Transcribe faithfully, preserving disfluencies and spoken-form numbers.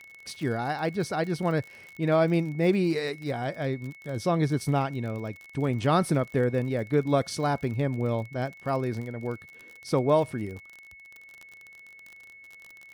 next year. I, I just I just want to, you know, I mean, maybe, uh, yeah, I, I, as long as it's not, you know, like Dwayne Johnson up there, then, yeah, good luck slapping him, Will. That probably isn't going to work so well for you.